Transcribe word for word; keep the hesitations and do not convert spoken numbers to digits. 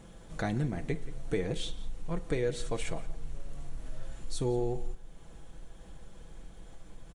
kinematic pairs, or pairs for short. So